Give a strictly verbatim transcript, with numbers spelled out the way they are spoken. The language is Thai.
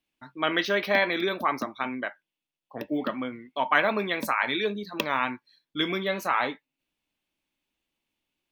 มันไม่ใช่แค่ในเรื่องความสัมพันธ์แบบของกูกับมึงต่อไปถ้ามึงยังสายในเรื่องที่ทำงานหรือมึงยังสาย